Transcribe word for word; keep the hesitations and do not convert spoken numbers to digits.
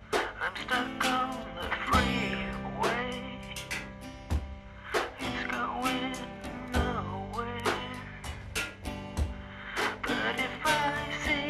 I'm stuck on the freeway. It's going nowhere. But if I see